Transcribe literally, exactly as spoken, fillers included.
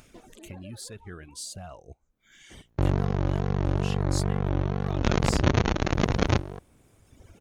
can you sit here and sell and not bullshit snake products?